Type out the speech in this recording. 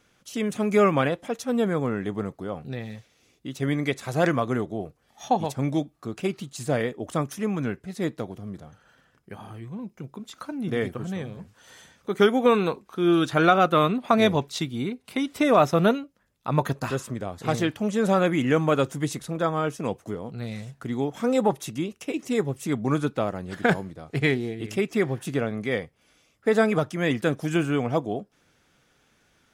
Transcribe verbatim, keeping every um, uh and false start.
취임 삼 개월 만에 팔천여 명을 내보냈고요. 네. 이 재미있는 게 자살을 막으려고 이 전국 그 케이티 지사의 옥상 출입문을 폐쇄했다고도 합니다. 야, 이건 좀 끔찍한 일이기도 네, 그렇죠. 하네요. 그 결국은 그 잘 나가던 황해 네. 법칙이 케이티에 와서는 안 먹혔다. 그렇습니다. 사실 네. 통신 산업이 일 년마다 두 배씩 성장할 수는 없고요. 네. 그리고 황해 법칙이 케이티의 법칙에 무너졌다라는 얘기가 나옵니다. 예, 예, 예. 이 케이티의 법칙이라는 게 회장이 바뀌면 일단 구조조정을 하고